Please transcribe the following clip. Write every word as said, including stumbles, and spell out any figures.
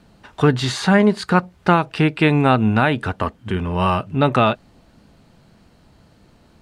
これ実際に使った経験がない方っていうのはなんか